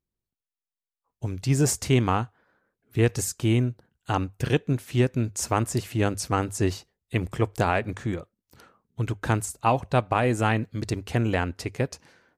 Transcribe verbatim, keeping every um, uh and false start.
Um dieses Thema wird es gehen am dritter vierter zweitausendvierundzwanzig im Club der Alten Kühe. Und du kannst auch dabei sein mit dem Kennenlern-Ticket.